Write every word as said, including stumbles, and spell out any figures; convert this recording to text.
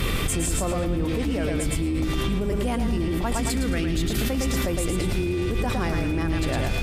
Since following your video interview, you will again be invited to arrange a face-to-face interview with the hiring manager.